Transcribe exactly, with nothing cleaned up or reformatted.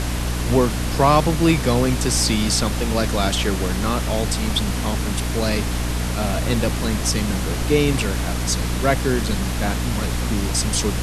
we're probably going to see something like last year where not all teams in the conference play uh, end up playing the same number of games or have the same records, and that might create some sort of